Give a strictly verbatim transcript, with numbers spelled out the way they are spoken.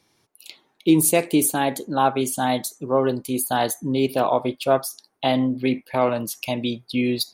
Insecticides, larvicides, rodenticides, neither of which traps and repellents can be used.